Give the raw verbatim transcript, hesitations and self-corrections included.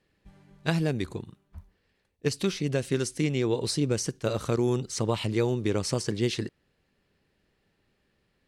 أهلا بكم. استشهد فلسطيني وأصيب ستة آخرون صباح اليوم برصاص الجيش